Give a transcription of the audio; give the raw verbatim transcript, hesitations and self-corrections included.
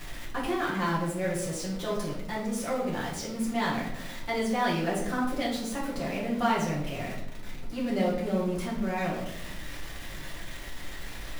I cannot have his nervous system jolted and disorganized in this manner, and his value as a confidential secretary and advisor impaired, even though it could only temporarily.